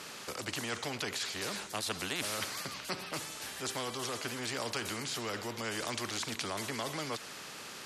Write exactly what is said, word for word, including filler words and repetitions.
'n bietjie meer konteks gee? Asseblief. Uh, dis maar wat ons akademici altyd doen, so ek hoop my antwoord is nie te lank nie, maak my maar